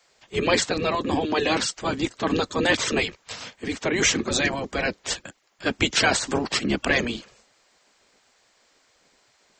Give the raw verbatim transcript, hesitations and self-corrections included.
і майстер народного малярства Віктор Наконечний. Віктор Ющенко заявив перед, під час вручення премій.